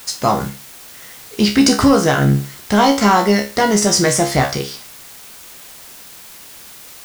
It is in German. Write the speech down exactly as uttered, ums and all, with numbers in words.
zu bauen. Ich biete Kurse an. Drei Tage, dann ist das Messer fertig.